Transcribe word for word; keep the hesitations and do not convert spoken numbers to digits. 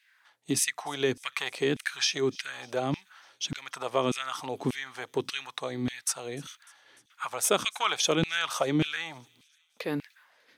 יש סיכוי לפקקת, קרישיות דם, שגם את הדבר הזה אנחנו עוקבים ופותרים אותו אם צריך, אבל סך הכל אפשר לנהל חיים מלאים. כן.